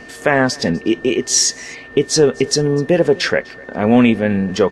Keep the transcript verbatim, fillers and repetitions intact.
fast, and it, it's it's a it's a bit of a trick. I won't even joke